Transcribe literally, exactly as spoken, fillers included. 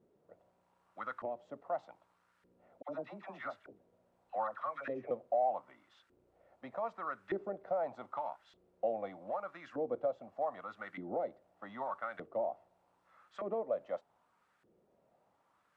with a cough suppressant, with a decongestant, or a combination of all of these. Because there are different kinds of coughs, only one of these Robitussin formulas may be right for your kind of cough. So don't let just